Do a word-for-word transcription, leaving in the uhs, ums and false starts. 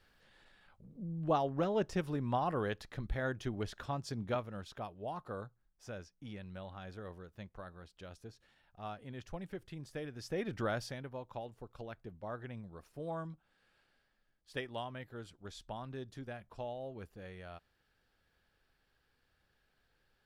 While relatively moderate compared to Wisconsin Governor Scott Walker, says Ian Millhiser over at Think Progress Justice. Uh, in his twenty fifteen State of the State address, Sandoval called for collective bargaining reform. State lawmakers responded to that call with a... Uh,